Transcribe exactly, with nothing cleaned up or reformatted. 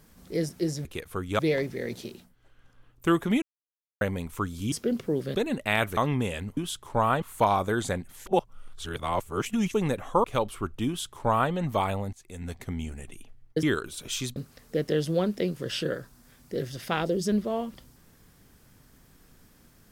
is is for young, very, very key. Through community programming for years, it's been proven, been an advocate for young men whose crime fathers and are the first doing that her helps reduce crime and violence in the community. Years she's been that there's one thing for sure, that if the father's involved,